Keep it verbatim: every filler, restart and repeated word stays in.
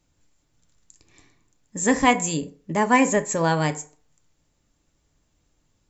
заходи давай зацеловать